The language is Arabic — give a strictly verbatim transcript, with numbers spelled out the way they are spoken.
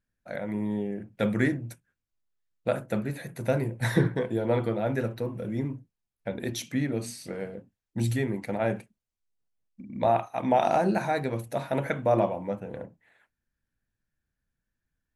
يعني تبريد، لا التبريد حتة تانية. يعني انا كان عندي لابتوب قديم، كان اتش بي بس آه، مش جيمنج، كان عادي. مع مع اقل حاجة بفتحها، انا بحب العب عامة يعني.